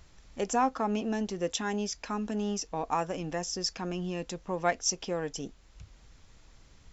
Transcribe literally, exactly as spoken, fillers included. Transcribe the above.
It's our commitment to the Chinese companies or other investors coming here to provide security.